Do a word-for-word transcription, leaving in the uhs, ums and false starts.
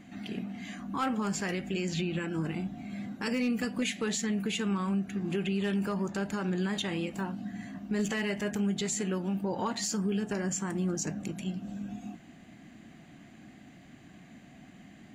okay. और बहुत सारे प्लेस रीरन हो रहे हैं। अगर इनका कुछ परसेंट कुछ अमाउंट जो रीरन का होता था मिलना चाहिए था मिलता रहता तो मुझ जैसे लोगों को और सहूलत और आसानी हो सकती थी।